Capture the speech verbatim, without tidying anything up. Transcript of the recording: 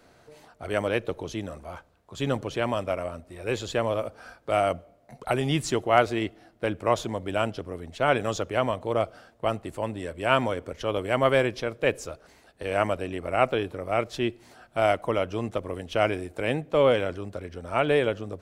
Abbiamo detto così non va, così non possiamo andare avanti. Adesso siamo uh, all'inizio quasi del prossimo bilancio provinciale, non sappiamo ancora quanti fondi abbiamo e perciò dobbiamo avere certezza. E abbiamo deliberato di trovarci uh, con la giunta provinciale di Trento e la giunta regionale e la giunta